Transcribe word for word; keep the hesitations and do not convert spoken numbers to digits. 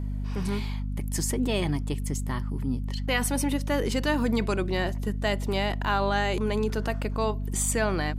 Mm-hmm. Tak co se děje na těch cestách uvnitř? Já si myslím, že, v té, že to je hodně podobně té tmě, ale není to tak jako silné.